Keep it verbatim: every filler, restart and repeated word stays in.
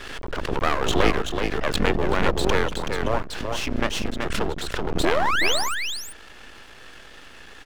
A couple of hours later, later as Mabel went upstairs once more, she met, she met Phillips, Phillips.